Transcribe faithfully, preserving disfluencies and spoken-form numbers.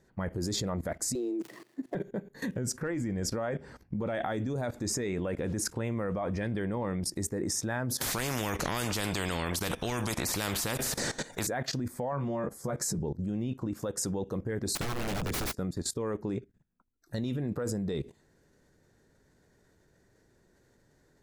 my position on vaccines. It's craziness, right? But I, I do have to say, like, a disclaimer about gender norms is that Islam's framework on gender norms that Orbit Islam sets is actually far more flexible, uniquely flexible compared to so many other systems historically and even in present day.